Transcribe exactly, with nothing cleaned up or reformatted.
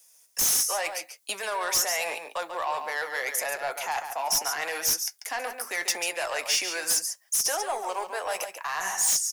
like, even though we're saying, like, we're all very, very excited about Cat False nine, it was kind of clear to me that, like, she was still in a little bit, like, ass